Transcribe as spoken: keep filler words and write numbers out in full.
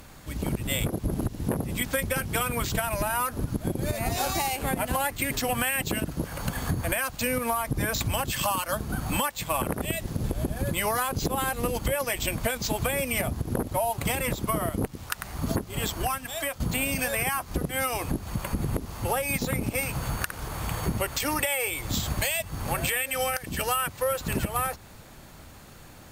with you today. Did you think that gun was kind of loud? Okay. I'd like you to imagine an afternoon like this, much hotter, much hotter. And you were outside a little village in Pennsylvania called Gettysburg. It is one fifteen in the afternoon, blazing heat for two days on January, July first and July